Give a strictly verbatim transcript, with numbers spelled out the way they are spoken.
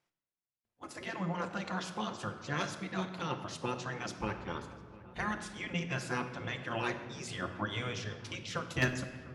Once again, we want to thank our sponsor, Jazby dot com, for sponsoring this podcast. Parents, you need this app to make your life easier for you as you teach your kids